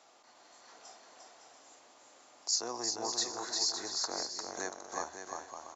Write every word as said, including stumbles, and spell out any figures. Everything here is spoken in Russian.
целый мультик свинка пеппа